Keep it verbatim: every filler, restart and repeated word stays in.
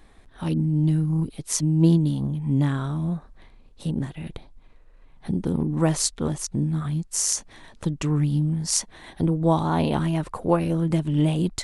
I knew its meaning now, he muttered, and the restless nights, the dreams, and why I have quailed of late